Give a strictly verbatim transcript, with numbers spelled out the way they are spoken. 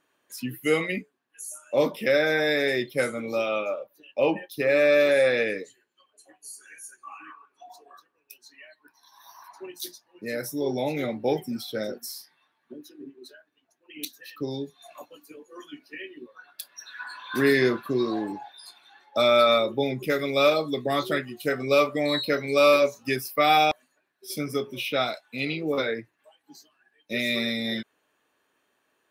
You feel me? Okay, Kevin Love. Okay. Yeah, it's a little lonely on both these chats. It's cool. Real cool. Uh, boom, Kevin Love. LeBron's trying to get Kevin Love going. Kevin Love gets fouled, sends up the shot anyway. And